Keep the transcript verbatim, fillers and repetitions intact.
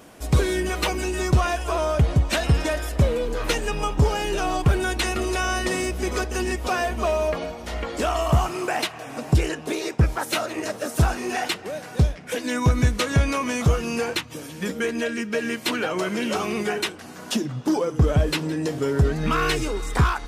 Anyway me go, you know me gun there. The belly belly full of when me younger. Kill boy, bro, you never run. My you start